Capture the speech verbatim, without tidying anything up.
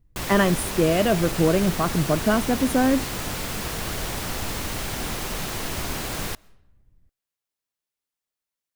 and I'm scared of recording a fucking podcast episode.